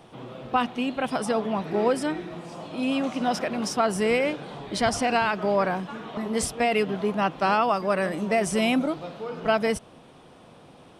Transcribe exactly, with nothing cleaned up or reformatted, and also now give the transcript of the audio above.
Partir para fazer alguma coisa e o que nós queremos fazer já será agora, nesse período de Natal, agora em dezembro, para ver se